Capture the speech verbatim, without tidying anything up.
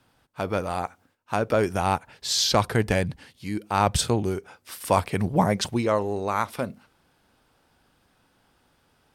How about that? How about that? Suckered in, you absolute fucking wanks. We are laughing.